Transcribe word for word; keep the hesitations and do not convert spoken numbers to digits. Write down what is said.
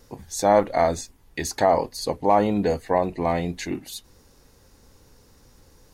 served as a scout supplying the front line troops.